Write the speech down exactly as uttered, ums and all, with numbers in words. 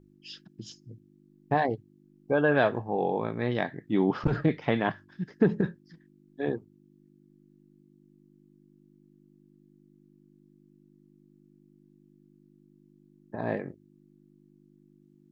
ใช่ก็เลยแบบโอ้โหไม่อยากอยู่ใครนะเออใช่